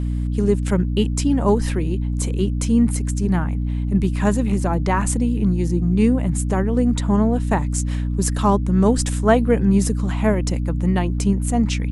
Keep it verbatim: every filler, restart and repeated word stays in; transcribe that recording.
He lived from eighteen oh three to eighteen sixty-nine, and because of his audacity in using new and startling tonal effects, was called the most flagrant musical heretic of the nineteenth century.